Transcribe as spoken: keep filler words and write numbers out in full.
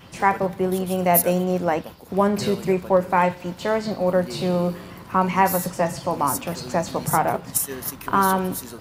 trap of believing that they need like one, two, three, four, five features in order to um, have a successful launch or successful product. Um,